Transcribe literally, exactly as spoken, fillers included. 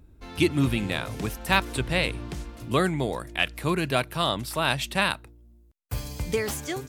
Get moving now with Tap to Pay. Learn more at coda dot com slash tap. There's still